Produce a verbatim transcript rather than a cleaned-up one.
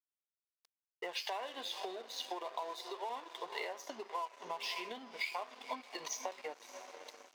Der Stall des Hofs wurde ausgeräumt und erste gebrauchte Maschinen beschafft und installiert.